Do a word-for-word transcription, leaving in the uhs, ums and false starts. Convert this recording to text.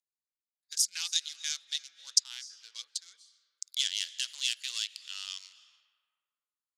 It's now that you have maybe more time to devote to it? Yeah, yeah, definitely. I feel like um,